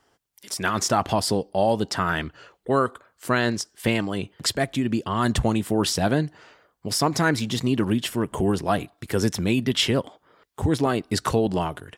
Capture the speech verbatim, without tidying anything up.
It's nonstop hustle all the time. Work, friends, family expect you to be on twenty-four seven. Well, sometimes you just need to reach for a Coors Light because it's made to chill. Coors Light is cold lagered,